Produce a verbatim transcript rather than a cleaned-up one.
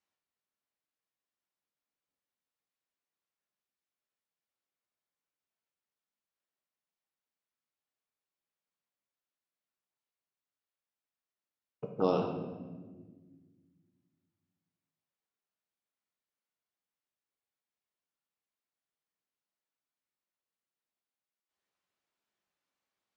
Betul.